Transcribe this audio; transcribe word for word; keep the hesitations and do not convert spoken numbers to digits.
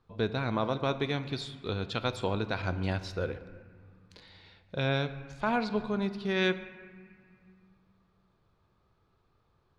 بدم، اول باید بگم که چقدر سوالت اهمیت داره. فرض بکنید که